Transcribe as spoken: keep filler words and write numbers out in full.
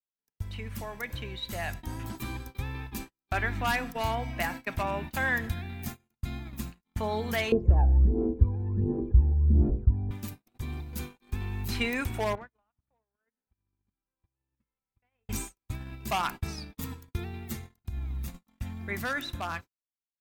two forward two-step, butterfly wall, basketball turn, full lace up, two forward, face, box, reverse box,